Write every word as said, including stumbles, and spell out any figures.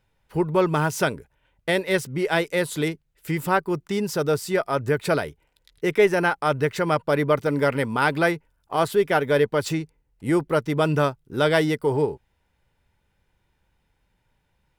Football महासङ्घ, एनएसबिआईएचले फिफाको तिन सदस्यीय अध्यक्षलाई एकैजना अध्यक्षमा परिवर्तन गर्ने मागलाई अस्वीकार गरेपछि यो प्रतिबन्ध लगाइएको हो।